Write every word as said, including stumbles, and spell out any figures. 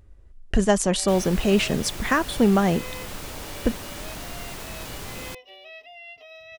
possess our souls in patience, perhaps we might. But